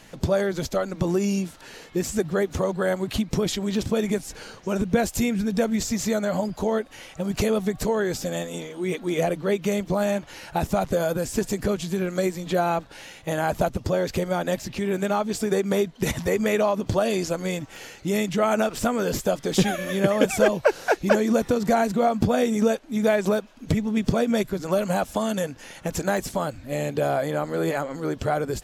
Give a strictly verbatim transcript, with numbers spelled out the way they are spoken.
The players are starting to believe this is a great program. We keep pushing. We just played against one of the best teams in the W C C on their home court, and we came up victorious. And we we had a great game plan. I thought the, the assistant coaches did an amazing job, and I thought the players came out and executed. And then obviously they made they made all the plays. I mean, you ain't drawing up some of the stuff they're shooting, you know. And so, you know, you let those guys go out and play, and you let you guys let people be playmakers and let them have fun. And, and tonight's fun. And uh, you know, I'm really I'm really proud of this